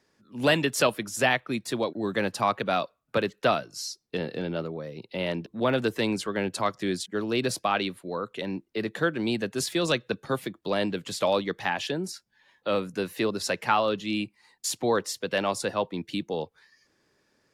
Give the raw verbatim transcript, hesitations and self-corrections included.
lend itself exactly to what we're going to talk about, but it does in, in another way. And one of the things we're going to talk through is your latest body of work. And it occurred to me that this feels like the perfect blend of just all your passions of the field of psychology, sports, but then also helping people.